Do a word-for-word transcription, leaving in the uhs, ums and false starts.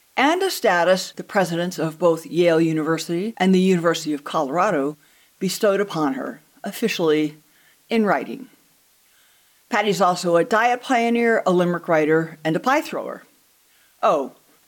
and a status the presidents of both Yale University and the University of Colorado bestowed upon her, officially in writing. Patty's also a diet pioneer, a limerick writer, and a pie thrower. Oh,